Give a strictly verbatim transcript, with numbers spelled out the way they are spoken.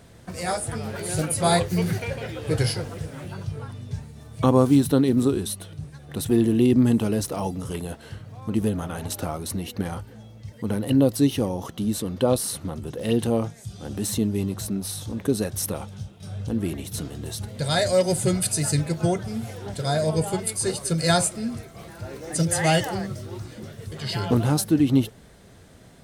Zum ersten, zum zweiten, bitteschön. Aber wie es dann eben so ist. Das wilde Leben hinterlässt Augenringe. Und die will man eines Tages nicht mehr. Und dann ändert sich auch dies und das. Man wird älter, ein bisschen wenigstens, und gesetzter. Ein wenig zumindest. drei Euro fünfzig sind geboten. drei Euro fünfzig zum ersten, zum zweiten. Bitteschön. Und hast du dich nicht